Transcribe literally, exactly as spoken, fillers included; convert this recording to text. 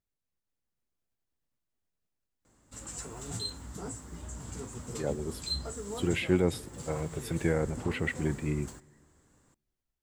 Ja, also das, was du das schilderst, äh, das sind ja Naturschauspiele, die